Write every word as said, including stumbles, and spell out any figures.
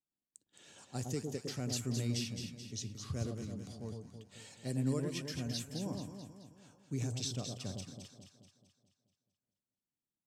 I think that transformation is incredibly important. And in order to transform, we have to stop judgment.